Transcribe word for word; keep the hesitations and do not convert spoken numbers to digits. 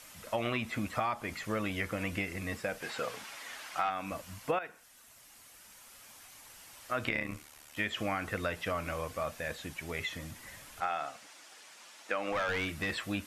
only two topics really you're going to get in this episode. Um, but again, just wanted to let y'all know about that situation. Uh, don't worry, this week